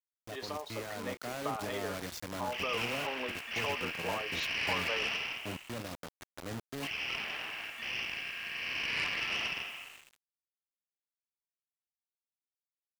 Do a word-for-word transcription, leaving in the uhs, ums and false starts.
La policía local lleva varias semanas de prueba, puede comprobar que el sistema funciona perfectamente.